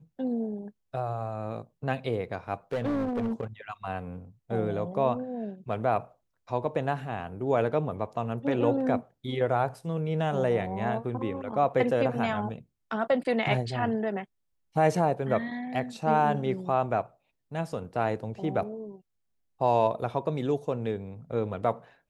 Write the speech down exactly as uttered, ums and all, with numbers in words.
อืมเอ่อนางเอกอะครับเป็นอืเป็นคนมเยอรมันเอออ๋แล้วก็อเหมือนแบบเขาก็เป็นทหารด้วยแล้วก็เหมือนแบบตอนนั้นไปอืมอืมรบกับอิรักนู่นนี่นั่นอ๋อะไรอย่างเงี้ยอคุณบีมแล้วก็ไปเป็นเจอทฟิลแนวหารอเมริอ๋อเป็นฟิลแนวใช่ใช่ แอคชั่นด้วยไหมใช่ใช่เป็นอ่าแบบแอคอืชั่นมีมอืมอืมความแบบน่าสนใจตรงโอ้ที่แบบพอแล้วเขาก็มีลูกคนหนึ่งเออเหมือนแบบ